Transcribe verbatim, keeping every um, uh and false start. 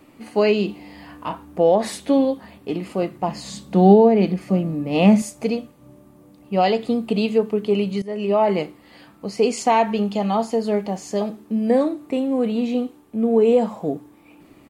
foi apóstolo, ele foi pastor, ele foi mestre. E olha que incrível, porque ele diz ali, olha, vocês sabem que a nossa exortação não tem origem no erro.